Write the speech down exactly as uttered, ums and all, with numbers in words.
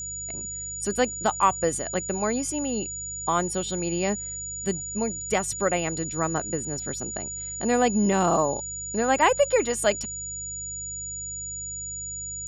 So it's like the opposite. Like the more you see me on social media, the more desperate I am to drum up business for something. And they're like, no. And they're like, I think you're just like... T-